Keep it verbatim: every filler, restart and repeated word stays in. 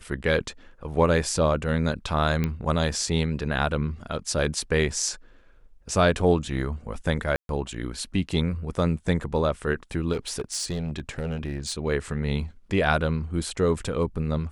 forget of what I saw during that time when I seemed an atom outside space. As I told you, or think I told you, speaking with unthinkable effort through lips that seemed eternities away from me, the atom who strove to open them